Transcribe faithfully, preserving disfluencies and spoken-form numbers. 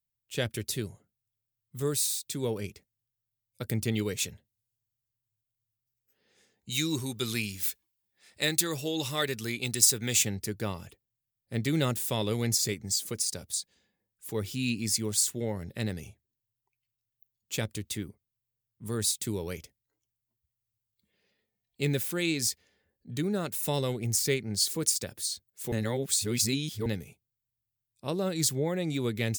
chapter two, verse two oh eight, a continuation. You who believe, enter wholeheartedly into submission to God, and do not follow in Satan's footsteps, for he is your sworn enemy. Chapter two, verse two oh eight. In the phrase, do not follow in Satan's footsteps, for an your enemy, Allah is warning you against